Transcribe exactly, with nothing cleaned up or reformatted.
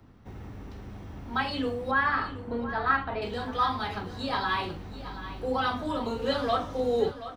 ไม่รู้ว่ามึงจะลากประเด็นเรื่องกล้องมาทำที่อะไรกูกำลังพูดกับมึงเรื่องรถกู